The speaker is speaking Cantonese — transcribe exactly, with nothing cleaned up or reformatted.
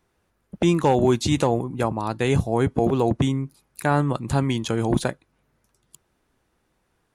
邊個會知道油麻地海寶路邊間雲吞麵最好食